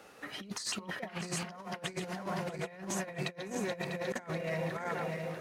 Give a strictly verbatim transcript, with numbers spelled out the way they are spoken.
heat stroke and is now the regional one against the